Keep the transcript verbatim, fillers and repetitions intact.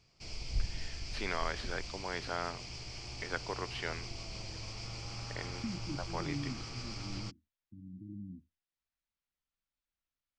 Sí, no, a veces hay como esa, esa corrupción en la política.